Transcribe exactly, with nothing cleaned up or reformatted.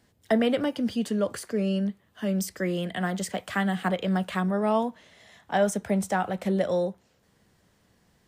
I made it my computer lock screen, home screen, and I just like kind of had it in my camera roll. I also printed out like a little